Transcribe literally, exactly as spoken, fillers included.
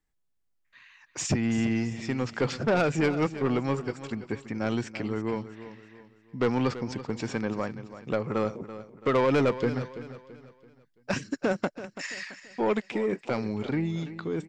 Sí, sí nos causa ciertos problemas gastrointestinales que luego vemos las consecuencias en el baño, la verdad. Pero vale la pena porque está muy rico,